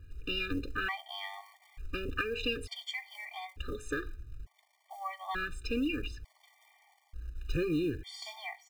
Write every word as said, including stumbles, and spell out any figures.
and I am an Irish dance teacher here in Tulsa for the last ten years. Ten years? Ten years.